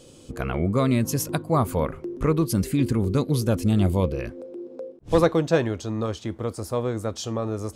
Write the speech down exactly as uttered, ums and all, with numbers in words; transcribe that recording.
Kanału Goniec jest Aquafor, producent filtrów do uzdatniania wody. Po zakończeniu czynności procesowych zatrzymany został